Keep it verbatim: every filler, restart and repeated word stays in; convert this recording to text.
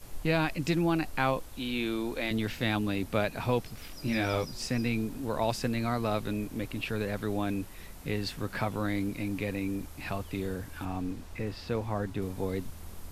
Yeah, I didn't want to out you and your family, but hope, you know, sending, we're all sending our love and making sure that everyone is recovering and getting healthier. Um, it is so hard to avoid